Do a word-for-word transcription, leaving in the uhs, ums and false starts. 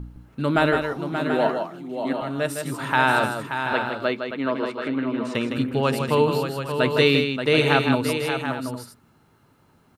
No matter, no matter, no matter you are, you are. You know, unless you have, like, like, like, you know, those criminally insane people, I suppose, like, they, they have no, they have no.